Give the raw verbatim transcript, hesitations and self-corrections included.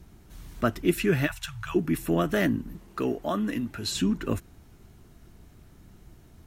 But if you have to go before then, go on in pursuit of